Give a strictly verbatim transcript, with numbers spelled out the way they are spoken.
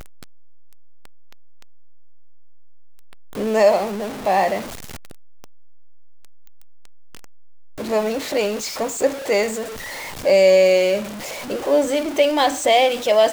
Não, não para. Vamos em frente, com certeza. É, Inclusive tem uma série que eu